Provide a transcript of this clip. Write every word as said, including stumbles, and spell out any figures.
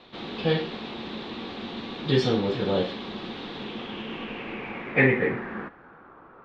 Okay? Do something with your life. Anything.